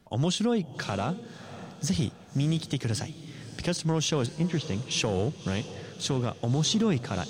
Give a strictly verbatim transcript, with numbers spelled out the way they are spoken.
面白いからぜひ見に来てください。Because tomorrow's show is interesting, show, right? ショーが面白いから